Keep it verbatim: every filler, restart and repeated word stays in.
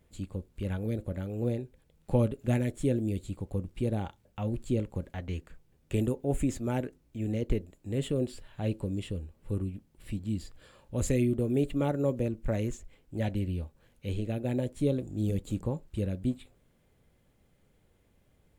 chiko piera ngwen kod angwen kod gana achiel mia ochiko kod piera auchiel kod adek. Kendo office mar United Nations High Commission for Refugees oseyudo mich mar Nobel Prize nyadiriyo e higa gana achiel mia ochiko piera abich